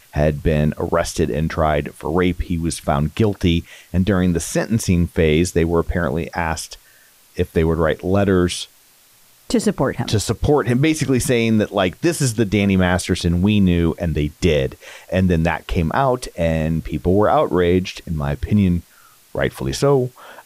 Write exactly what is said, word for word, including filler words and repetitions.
had been arrested and tried for rape. He was found guilty, and during the sentencing phase, they were apparently asked if they would write letters to support him. To support him, basically saying that, like, this is the Danny Masterson we knew, and they did. And then that came out, and people were outraged, in my opinion, rightfully so.